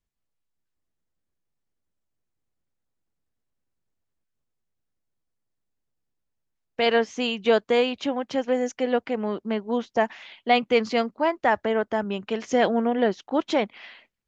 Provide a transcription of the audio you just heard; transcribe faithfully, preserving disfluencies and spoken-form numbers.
Pero sí, yo te he dicho muchas veces que es lo que mu- me gusta, la intención cuenta, pero también que el se- uno lo escuchen.